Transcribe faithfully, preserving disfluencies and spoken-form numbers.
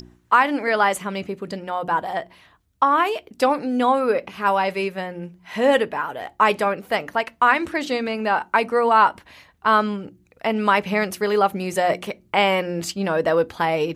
I didn't realise how many people didn't know about it. I don't know how I've even heard about it, I don't think. Like, I'm presuming that I grew up um, and my parents really loved music and, you know, they would play